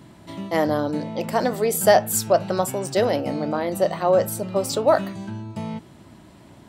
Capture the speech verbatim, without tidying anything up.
And um, it kind of resets what the muscle's doing and reminds it how it's supposed to work.